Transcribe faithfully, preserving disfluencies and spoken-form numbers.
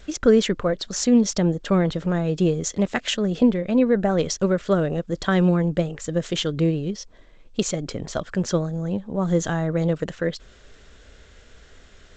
These police reports will soon stem the torrent of my ideas and effectually hinder any rebellious overflowing of the time-worn banks of official duties, he said to himself consolingly, while his eye ran over the first